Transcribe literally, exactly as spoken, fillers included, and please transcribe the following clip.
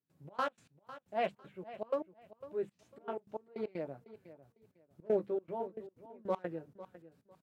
Esta chupão, pois está no pão. Voltou, João, malha, malha, malha.